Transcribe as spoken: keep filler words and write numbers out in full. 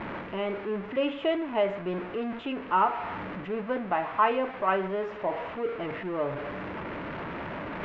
and inflation has been inching up, driven by higher prices for food and fuel.